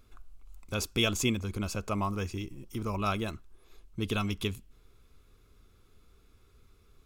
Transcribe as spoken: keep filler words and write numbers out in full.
det här spelsinnet att kunna sätta Mandrex i, i bra lägen. Vilket han vilket